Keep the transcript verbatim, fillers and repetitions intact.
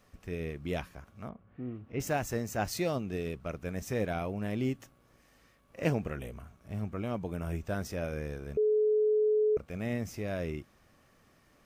este, viaja, ¿no? Mm. Esa sensación de pertenecer a una élite es un problema. Es un problema porque nos distancia de, de pertenencia y